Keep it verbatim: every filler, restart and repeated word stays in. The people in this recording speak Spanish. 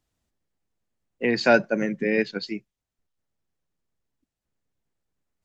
Exactamente eso, sí.